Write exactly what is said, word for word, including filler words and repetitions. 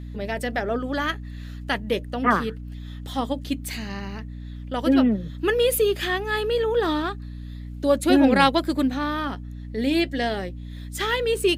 เหมือนกันจะแบบเรารู้ละแต่เด็กต้องคิดพอเขาคิดช้าเราก็แบบมันมีสี่ขาไงไม่รู้เหรอตัวช่วยของเราก็คือคุณพ่อรีบเลยใช่มีสี่